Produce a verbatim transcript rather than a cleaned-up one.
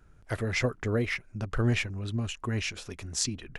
After a short duration, the permission was most graciously conceded.